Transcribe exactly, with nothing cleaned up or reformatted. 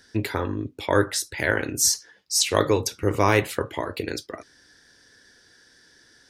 income, Park's parents struggle to provide for Park and his brother.